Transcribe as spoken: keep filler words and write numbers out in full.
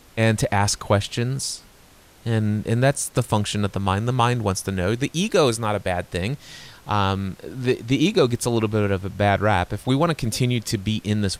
and to ask questions. And and that's the function of the mind. The mind wants to know. The ego is not a bad thing. Um, the, the ego gets a little bit of a bad rap. If we want to continue to be in this